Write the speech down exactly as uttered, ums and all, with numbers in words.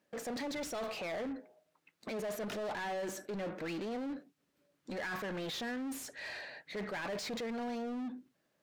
sometimes your self-care is as simple as, you know, breathing, your affirmations, your gratitude journaling,